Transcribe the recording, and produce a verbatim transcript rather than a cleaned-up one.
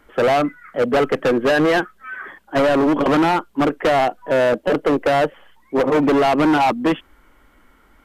salaam ee dalka Tanzania ayaa lagu qabanaa marka tartankaas wuxuu bilaabanaa bish